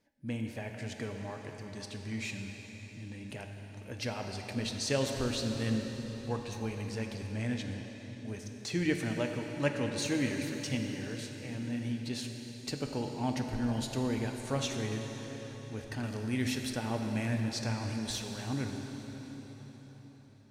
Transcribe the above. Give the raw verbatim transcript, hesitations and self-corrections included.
manufacturers go to market through distribution, and they got a job as a commissioned salesperson, then worked his way in executive management with two different electrical, electrical distributors for ten years, and then he just, typical entrepreneurial story, got frustrated with kind of the leadership style, the management style he was surrounded with.